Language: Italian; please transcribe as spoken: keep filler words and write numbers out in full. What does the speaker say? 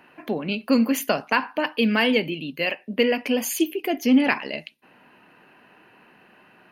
Capponi conquistò tappa e maglia di leader della classifica generale.